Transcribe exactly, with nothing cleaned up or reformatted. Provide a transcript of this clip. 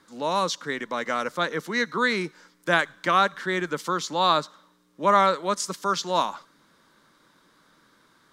laws created by God. If I, if we agree that God created the first laws, what are, what's the first law?